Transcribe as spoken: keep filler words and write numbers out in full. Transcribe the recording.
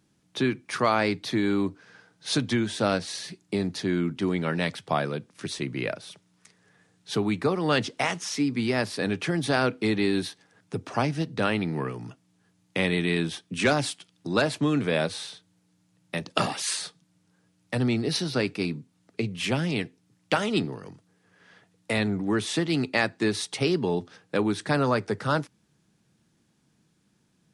to try to seduce us into doing our next pilot for C B S. So we go to lunch at C B S, and it turns out it is the private dining room, and it is just Les Moonves and us. And I mean, this is like a, a giant dining room. And we're sitting at this table that was kind of like the conference.